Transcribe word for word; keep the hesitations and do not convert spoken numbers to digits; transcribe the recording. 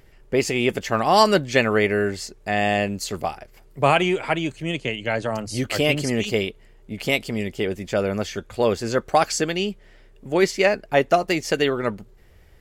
Basically, you have to turn on the generators and survive. But how do you how do you communicate? You guys are on. You can't communicate. Speak? You can't communicate with each other unless you're close. Is there proximity voice yet? I thought they said they were going to